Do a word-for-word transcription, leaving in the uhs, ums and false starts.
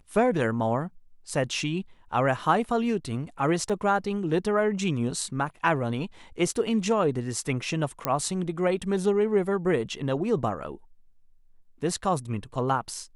Furthermore, said she, our highfalutin, aristocratic literary genius, Macaroni, is to enjoy the distinction of crossing the Great Missouri River Bridge in a wheelbarrow. This caused me to collapse.